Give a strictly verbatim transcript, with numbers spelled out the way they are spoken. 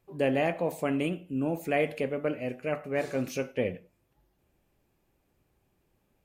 the lack of funding, no flight-capable aircraft were constructed.